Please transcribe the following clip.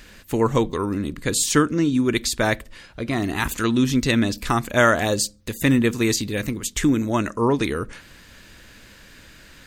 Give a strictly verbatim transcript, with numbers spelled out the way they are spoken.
for Hogler-Rooney, because certainly you would expect, again, after losing to him as conf- or as definitively as he did, I think it was two and one earlier,